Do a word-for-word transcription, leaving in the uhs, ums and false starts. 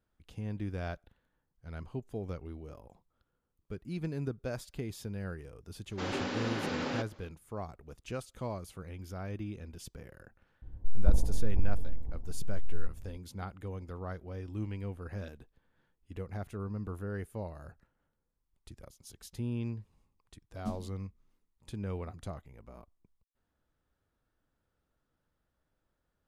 We can do that, and I'm hopeful that we will. But even in the best case scenario, the situation is and has been fraught with just cause for anxiety and despair. And that's to say nothing of the specter of things not going the right way looming overhead. You don't have to remember very far, two thousand sixteen, two thousand, to know what I'm talking about.